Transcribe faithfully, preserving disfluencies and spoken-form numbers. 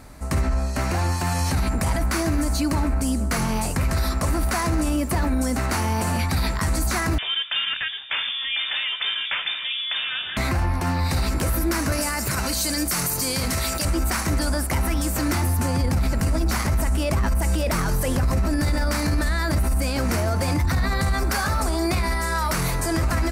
Got a feeling that you won't be back. Over five, yeah, you're done with that. I'm just trying to guess this memory I probably shouldn't text it. Can't be talking to those guys I used to mess with. If you ain't trying to talk it out, talk it out. Say you're hoping that I'll learn my lesson. Well then I'm going now. Gonna find a